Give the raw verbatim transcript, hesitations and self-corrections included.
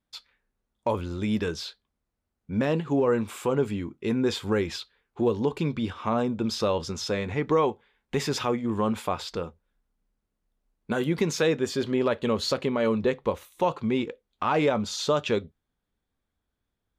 of leaders. Men who are in front of you in this race, who are looking behind themselves and saying, hey bro, this is how you run faster. Now you can say this is me like, you know, sucking my own dick, but fuck me, I am such a